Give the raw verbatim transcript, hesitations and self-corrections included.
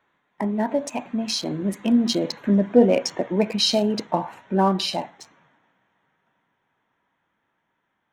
Another technician was injured from the bullet that ricocheted off Blanchette.